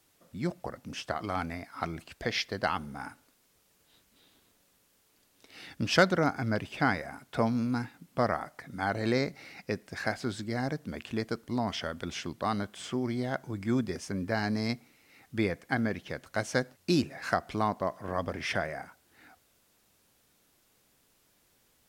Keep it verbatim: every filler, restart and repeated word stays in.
يقرب مشتعلاني على الكبشت دعما مشدرة أمريكايا توم باراك مارلي اتخاصص جارت مكلة بلانشا بالسلطانة سوريا وجود سنداني بيت أمريكا قصد إلى خبلاطة رابرشايا